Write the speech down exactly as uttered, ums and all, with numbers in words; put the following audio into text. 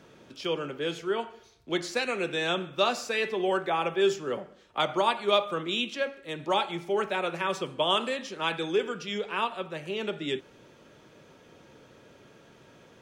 the children of Israel, which said unto them, Thus saith the Lord God of Israel, I brought you up from Egypt, and brought you forth out of the house of bondage, and I delivered you out of the hand of the